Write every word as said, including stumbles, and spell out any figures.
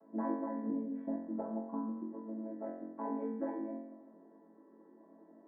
Najważniejsze, bo mu kończy do wymywać, a jedzenie